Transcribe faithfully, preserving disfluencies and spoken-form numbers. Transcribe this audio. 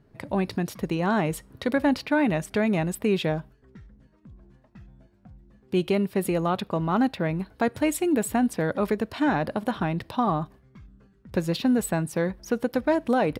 Ointment to the eyes to prevent dryness during anesthesia. Begin physiological monitoring by placing the sensor over the pad of the hind paw. Position the sensor so that the red light